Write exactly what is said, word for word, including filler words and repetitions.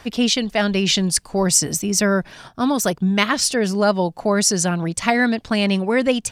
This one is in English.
Vacation Foundations courses. These are almost like master's level courses on retirement planning where they